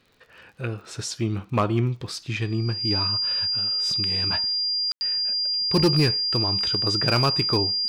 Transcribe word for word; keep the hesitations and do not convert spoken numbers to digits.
se svým malým postiženým já smějeme. Podobně to mám třeba s gramatikou.